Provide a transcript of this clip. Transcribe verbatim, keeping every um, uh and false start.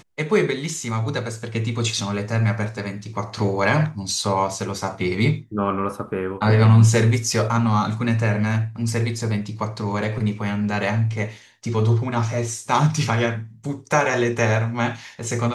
E poi è bellissima Budapest perché tipo ci sono le terme aperte ventiquattro ore, non so se lo sapevi. No, non lo sapevo. Avevano un servizio, hanno alcune terme, un servizio ventiquattro ore, quindi puoi andare anche tipo dopo una festa, ti vai a buttare alle terme e secondo